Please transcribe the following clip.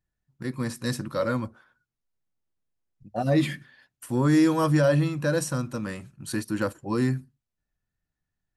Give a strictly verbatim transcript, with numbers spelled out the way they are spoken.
Bem coincidência do caramba. Mas foi uma viagem interessante também. Não sei se tu já foi.